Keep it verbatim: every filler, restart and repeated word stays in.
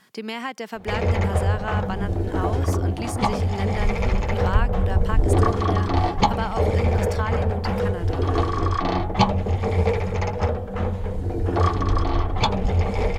Die Mehrheit der verbleibenden Hazara wanderten aus und ließen sich in Ländern wie Irak oder Pakistan nieder, aber auch in Australien und in Kanada.